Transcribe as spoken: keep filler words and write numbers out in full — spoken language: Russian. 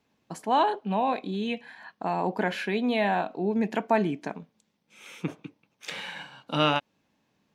посла, но и а, украшения у митрополита.